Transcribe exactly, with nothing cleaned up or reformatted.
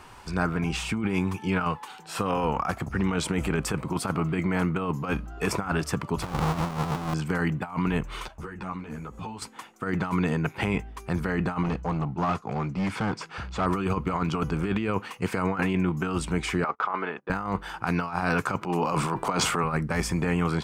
doesn't have any shooting, you know, so I could pretty much make it a typical type of big man build, but it's not a typical type of, it's very dominant, very dominant in the post, very dominant in the paint, and very dominant on the block on defense. So I really hope y'all enjoyed the video. If y'all want any new builds, make sure y'all comment it down. I know I had a couple of requests for like Dyson Daniels and